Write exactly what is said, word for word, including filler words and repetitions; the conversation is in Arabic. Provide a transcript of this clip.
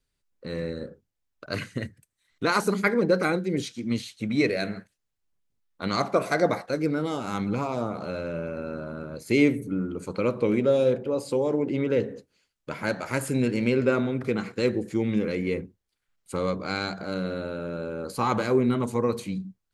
آه، لا اصلا حجم الداتا عندي مش ك- مش كبير يعني. انا اكتر حاجه بحتاج ان انا اعملها آه سيف لفترات طويله بتبقى الصور والايميلات. بح- بحس ان الايميل ده ممكن احتاجه في يوم من الايام، فببقى آه صعب قوي ان انا افرط فيه.